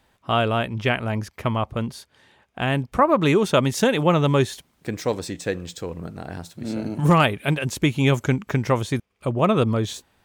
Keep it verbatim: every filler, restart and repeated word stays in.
highlight and Jack Lang's comeuppance. And probably also, I mean, certainly one of the most... controversy-tinged tournament, that has to be said. Mm. Right. And, and speaking of con- controversy, one of the most